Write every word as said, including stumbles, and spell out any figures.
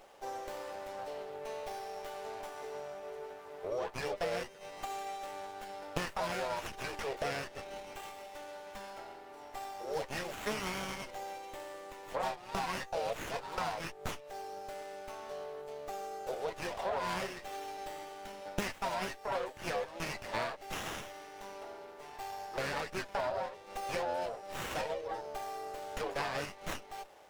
Devour your soul tonight.